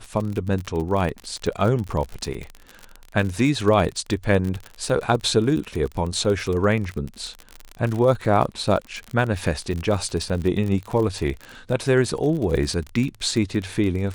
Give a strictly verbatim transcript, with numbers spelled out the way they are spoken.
fundamental rights to own property, and these rights depend so absolutely upon social arrangements and work out such manifest injustice and inequality that there is always a deep-seated feeling of